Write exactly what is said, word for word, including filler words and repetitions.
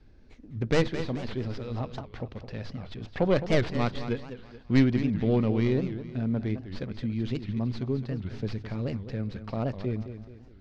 the best way to sum it is that was a proper test match. It was probably a test match that we would have been blown away in, uh, maybe seventy-two years, eighteen months ago, in terms of physicality, in terms of clarity, and